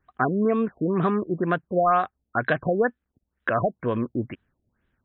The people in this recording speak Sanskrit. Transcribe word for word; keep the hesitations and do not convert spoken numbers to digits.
अन्यं सिंहम् इति मत्वा अकथयत् कः त्वम् इति।